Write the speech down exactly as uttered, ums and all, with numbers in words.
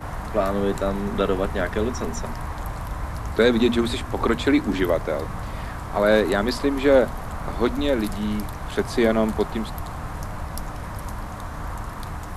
plánuji tam darovat nějaké licence. To je vidět, že už jsi pokročilý uživatel, ale já myslím, že hodně lidí přeci jenom pod tím